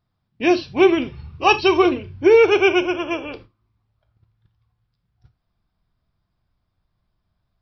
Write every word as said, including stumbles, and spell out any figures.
Yes, women! Lots of women!